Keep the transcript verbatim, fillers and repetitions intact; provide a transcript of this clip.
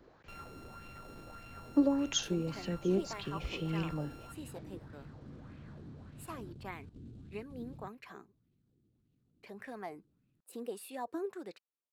Лучшие советские фильмы. 谢谢配合。下一站，人民广场。乘客们，请给需要帮助的